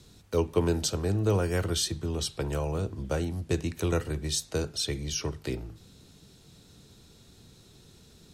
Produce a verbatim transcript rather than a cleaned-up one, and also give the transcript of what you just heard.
El començament de la Guerra Civil espanyola va impedir que la revista seguís sortint.